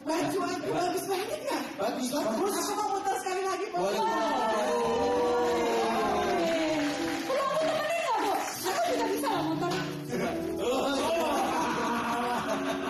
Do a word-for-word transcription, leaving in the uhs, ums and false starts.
Baju aku bagus banget ya? Bagus banget. Bagus. Aku mau muter sekali lagi, Bu. Boleh. Perlu aku temenin nggak, Bu? Aku juga bisa lah muter.